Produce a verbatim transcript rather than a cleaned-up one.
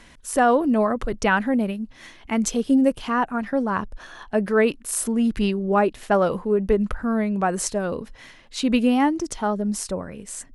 So Nora put down her knitting, and taking the cat on her lap, a great sleepy white fellow who had been purring by the stove, she began to tell them stories.